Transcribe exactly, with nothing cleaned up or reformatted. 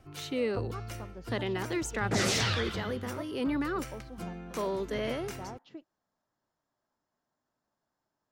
Chew. Put another strawberry daiquiri Jelly Belly in your mouth. Hold it.